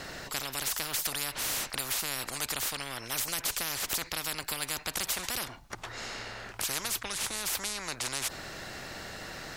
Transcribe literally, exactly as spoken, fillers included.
Karlovarského studia, kde už je u mikrofonu a na značkách připraven kolega Petr Čempera. Přejeme společně s mým dnes